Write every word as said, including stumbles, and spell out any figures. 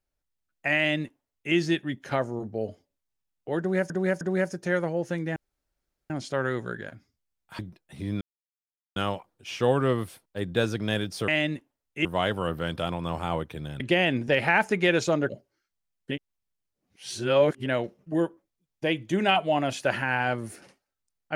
And is it recoverable, or do we have to do we have to do we have to tear the whole thing down and start over again? I, you know, short of a designated sur- and it, survivor event, I don't know how it can end. Again, they have to get us under. So you know, we're they do not want us to have.